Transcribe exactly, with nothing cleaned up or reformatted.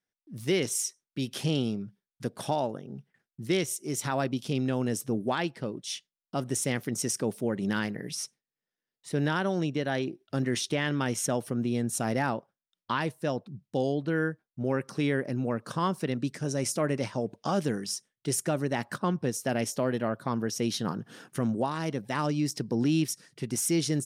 this became the calling. This is how I became known as the why coach of the San Francisco forty-niners. So not only did I understand myself from the inside out, I felt bolder, more clear, and more confident because I started to help others discover that compass that I started our conversation on, from why to values to beliefs to decisions